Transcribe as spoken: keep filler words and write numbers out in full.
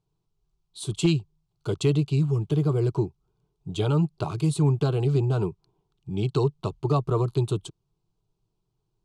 సుచీ, కచేరీకి ఒంటరిగా వెళ్ళకు. జనం తాగేసి ఉంటారని విన్నాను. నీతో తప్పుగా ప్రవర్తించొచ్చు.